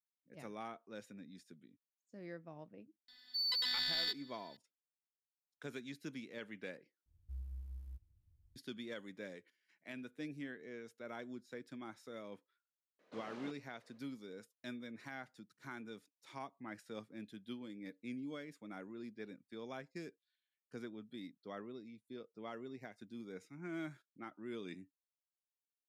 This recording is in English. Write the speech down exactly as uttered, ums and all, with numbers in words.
It's Yeah. a lot less than it used to be. So you're evolving. I have evolved because it used to be every day. It used to be every day. And the thing here is that I would say to myself, do I really have to do this? And then have to kind of talk myself into doing it anyways when I really didn't feel like it. Because it would be, do I really feel, do I really have to do this? Uh, not really.